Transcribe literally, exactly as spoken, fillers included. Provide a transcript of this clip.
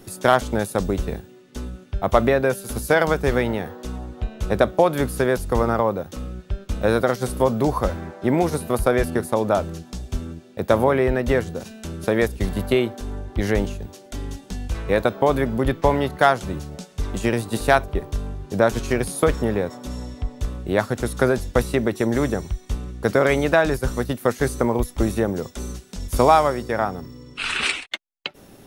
страшное событие. А победа СССР в этой войне – это подвиг советского народа. Это торжество духа и мужества советских солдат. Это воля и надежда советских детей и женщин. И этот подвиг будет помнить каждый, и через десятки, и даже через сотни лет. И я хочу сказать спасибо тем людям, которые не дали захватить фашистам русскую землю. Слава ветеранам!